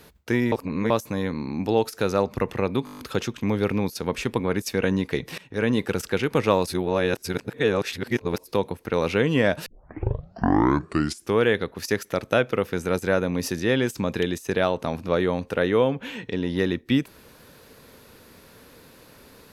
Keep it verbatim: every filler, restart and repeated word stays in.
Ты классный блог сказал про продукт, хочу к нему вернуться, вообще поговорить с Вероникой. Вероника, расскажи, пожалуйста, стоков приложения. Это история, как у всех стартаперов, из разряда мы сидели, смотрели сериал там вдвоем, втроем, или ели пит.